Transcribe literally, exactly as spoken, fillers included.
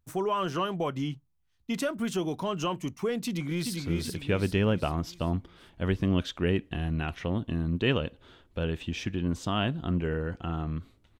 follow and join body, the temperature will come jump to twenty degrees. degrees so if you have a daylight balanced film, everything looks great and natural in daylight. But if you shoot it inside under um,